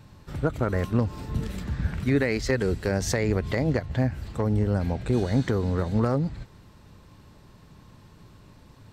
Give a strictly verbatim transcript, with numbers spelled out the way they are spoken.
rất là đẹp luôn. Dưới đây sẽ được xây và tráng gạch ha, coi như là một cái quảng trường rộng lớn.